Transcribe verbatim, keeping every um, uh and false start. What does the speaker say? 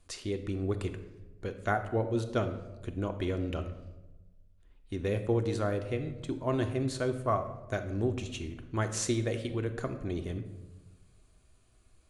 He had been wicked, but that what was done could not be undone. He therefore desired him to honour him so far that the multitude might see that he would accompany him.